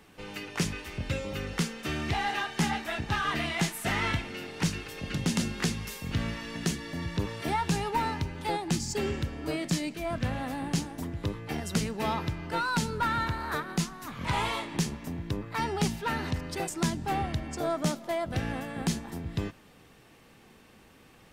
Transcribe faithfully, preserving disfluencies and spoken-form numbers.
Like birds of a feather.